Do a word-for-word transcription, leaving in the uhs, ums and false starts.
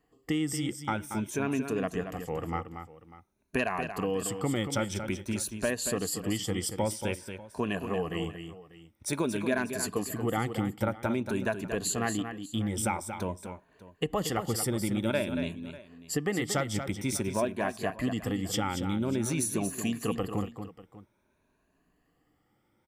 tesi al funzionamento della piattaforma. Peraltro, siccome ChatGPT spesso restituisce risposte con errori, secondo il garante si configura anche un trattamento di dati personali inesatto. E poi c'è la questione dei minorenni. Sebbene ChatGPT si rivolga a chi ha più di tredici anni, non esiste un filtro per... Con...